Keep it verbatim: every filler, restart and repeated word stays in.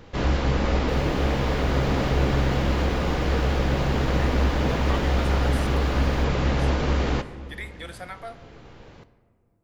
Jadi jurusan apa?